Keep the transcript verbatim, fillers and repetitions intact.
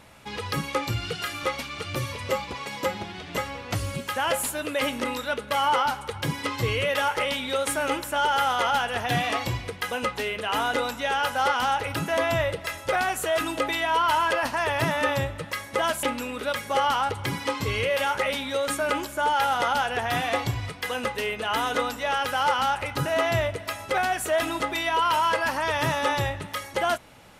दस मैनू रब्बा तेरा इयो संसार है, बंदे नालों ज्यादा इत्ते पैसे नू प्यार है। दस नू रब्बा तेरा इयो संसार है, बंदे नालों ज्यादा इत्ते पैसे नू प्यार है।